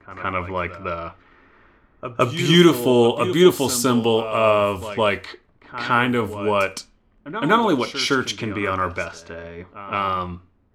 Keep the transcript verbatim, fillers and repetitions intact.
kind of, kind of like, like the a beautiful, a beautiful, a beautiful symbol of like, like kind of what, and not, not only what church can be on our best day, um,